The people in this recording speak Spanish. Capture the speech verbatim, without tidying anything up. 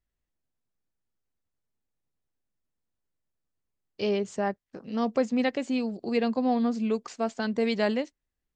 Exacto. No, pues mira que sí hu- hubieron como unos looks bastante virales.